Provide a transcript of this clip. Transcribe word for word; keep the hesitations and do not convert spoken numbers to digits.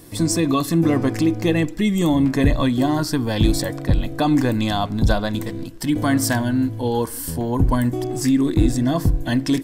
Option से Gaussian blur पर click करें, प्रीव्यू ऑन करें और यहाँ से वैल्यू सेट कर लें। कम करनी है आपने, ज़्यादा नहीं करनी। थ्री पॉइंट सेवन और four point zero is enough and click